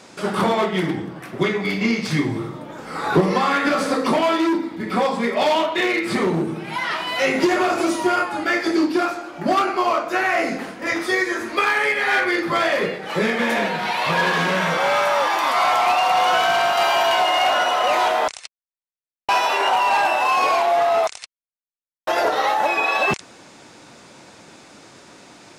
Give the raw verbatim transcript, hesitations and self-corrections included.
To call you when we need you. Remind us to call you because we all need to. And give us the strength to make it through just one more day. In Jesus' mighty name we pray. Amen. Amen.